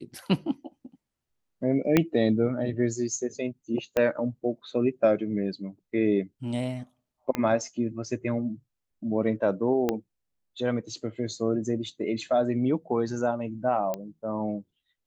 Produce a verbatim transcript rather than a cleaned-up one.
Eu, eu entendo, às vezes ser cientista é um pouco solitário mesmo, porque É, por mais que você tenha um, um orientador, geralmente os professores, eles, te- eles fazem mil coisas além da aula, então